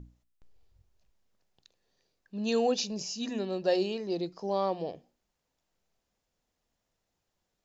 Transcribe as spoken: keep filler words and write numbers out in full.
мне очень сильно надоели рекламу